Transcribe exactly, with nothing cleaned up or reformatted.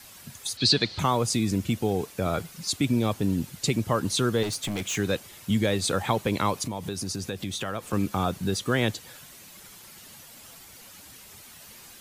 specific policies and people uh, speaking up and taking part in surveys to make sure that you guys are helping out small businesses that do start up from uh, this grant.